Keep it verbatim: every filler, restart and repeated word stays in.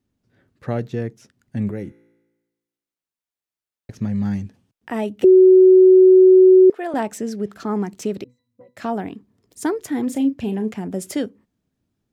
projects, and grades. Relax my mind. I relaxes with calm activities like coloring. Sometimes I paint on canvas too.